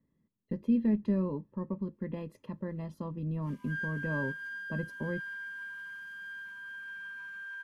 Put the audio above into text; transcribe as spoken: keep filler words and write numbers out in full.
Petit Verdot probably predates Cabernet Sauvignon in Bordeaux, but its origin